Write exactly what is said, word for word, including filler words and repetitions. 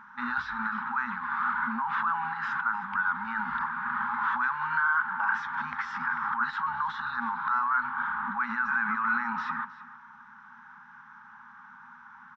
Ellas en el cuello. No fue un estrangulamiento, fue una asfixia. Por eso no se le notaban huellas de violencia.